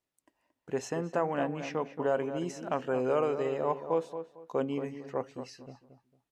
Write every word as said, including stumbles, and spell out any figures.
Presenta un anillo ocular gris alrededor de ojos con iris rojizo.